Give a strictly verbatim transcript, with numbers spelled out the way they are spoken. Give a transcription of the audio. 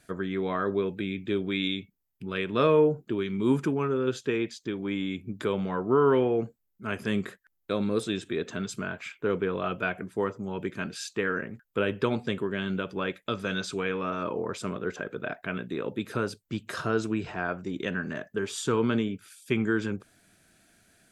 wherever you are, will be, do we lay low? Do we move to one of those states? Do we go more rural? I think it'll mostly just be a tennis match. There'll be a lot of back and forth, and we'll all be kind of staring. But I don't think we're going to end up like a Venezuela or some other type of that kind of deal, because because we have the internet. There's so many fingers and